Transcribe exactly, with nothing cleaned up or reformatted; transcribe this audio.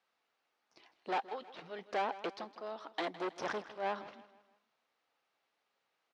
La Haute-Volta est encore un des territoires